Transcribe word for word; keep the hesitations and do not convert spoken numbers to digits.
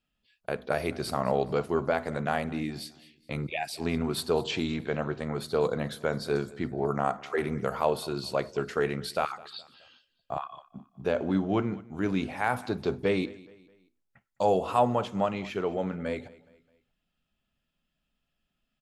I, I hate to sound old, but if we were back in the nineties and gasoline was still cheap and everything was still inexpensive, people were not trading their houses like they're trading stocks, uh, that we wouldn't really have to debate, oh, how much money should a woman make?